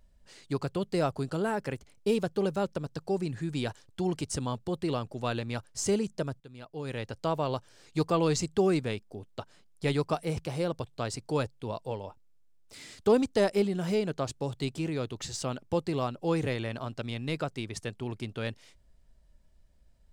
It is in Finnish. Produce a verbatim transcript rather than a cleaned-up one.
joka toteaa, kuinka lääkärit eivät ole välttämättä kovin hyviä tulkitsemaan potilaan kuvailemia selittämättömiä oireita tavalla, joka loisi toiveikkuutta ja joka ehkä helpottaisi koettua oloa. Toimittaja Elina Heino taas pohtii kirjoituksessaan potilaan oireilleen antamien negatiivisten tulkintojen